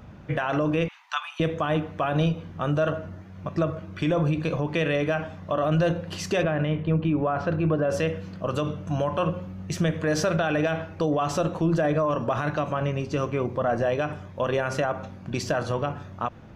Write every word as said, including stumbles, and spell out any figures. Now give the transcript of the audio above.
डालोगे तभी ये पाइप पानी अंदर मतलब फिलअप ही होके रहेगा और अंदर खिसकेगा नहीं, क्योंकि वाशर की वजह से। और जब मोटर इसमें प्रेशर डालेगा तो वाशर खुल जाएगा और बाहर का पानी नीचे होके ऊपर आ जाएगा और यहाँ से आप डिस्चार्ज होगा। आप